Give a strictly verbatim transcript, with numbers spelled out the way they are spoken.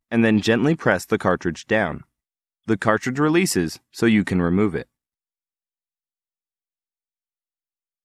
and then gently press the cartridge down. The cartridge releases so you can remove it.